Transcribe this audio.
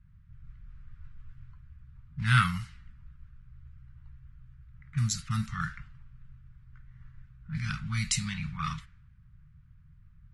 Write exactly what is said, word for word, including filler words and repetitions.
Now comes the fun part. I got way too many wild